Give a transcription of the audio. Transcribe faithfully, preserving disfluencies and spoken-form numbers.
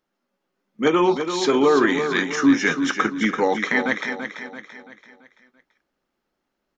Middle Silurian intrusions could be volcanic.